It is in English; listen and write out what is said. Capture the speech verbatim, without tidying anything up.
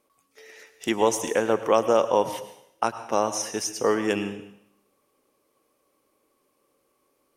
He was the elder brother of Akbar's historian